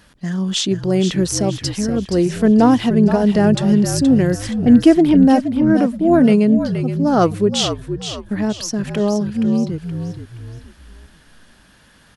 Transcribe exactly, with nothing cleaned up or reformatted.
Now she blamed herself terribly for not having gone down to him sooner and given him that word of warning and of love which, perhaps after all, he needed.